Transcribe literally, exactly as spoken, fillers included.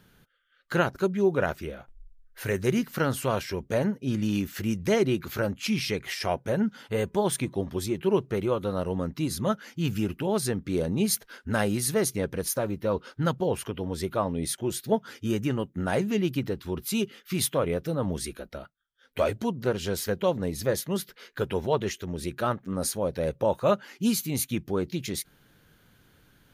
Кратка биография. Фредерик Франсуа Шопен или Фридерик Франчишек Шопен е полски композитор от периода на романтизма и виртуозен пианист, най-известният представител на полското музикално изкуство и един от най-великите творци в историята на музиката. Той поддържа световна известност като водещ музикант на своята епоха, истински поетически